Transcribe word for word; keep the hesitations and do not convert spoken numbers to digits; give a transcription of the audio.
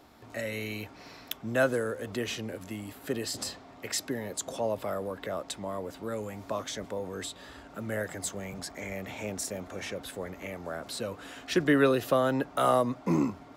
a, another edition of the Fittest Experience qualifier workout tomorrow with rowing, box jump overs, American swings, and handstand push-ups for an AMRAP. So should be really fun. Um,